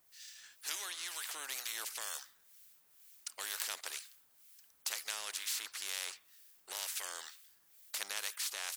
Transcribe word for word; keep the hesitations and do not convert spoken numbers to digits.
Who are you recruiting to your firm or your company? Technology, C P A, law firm, Kinetic Staff